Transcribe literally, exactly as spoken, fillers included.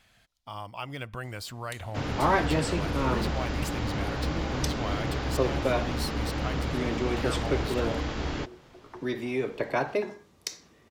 Um, I'm going to bring this right home. All right, Jesse. The um, reason why these things matter to me, the reason why I took a stand for these, these kinds of you enjoyed this quick little review of Tecate.